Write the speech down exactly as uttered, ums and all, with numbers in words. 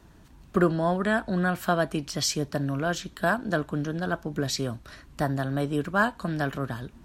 Promoure una alfabetització tecnològica del conjunt de la població, tant del medi urbà com del rural.